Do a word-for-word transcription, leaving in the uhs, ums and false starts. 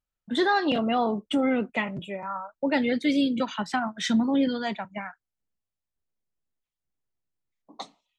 不知道你有没有就是感觉啊？我感觉最近就好像什么东西都在涨价。